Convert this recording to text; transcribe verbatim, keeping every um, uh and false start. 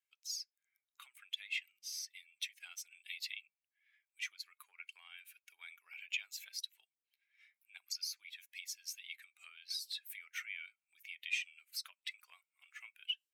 Roberts' Confrontations in two thousand eighteen, which was recorded live at the Wangaratta Jazz Festival. And that was a suite of pieces that you composed for your trio with the addition of Scott Tinkler on trumpet.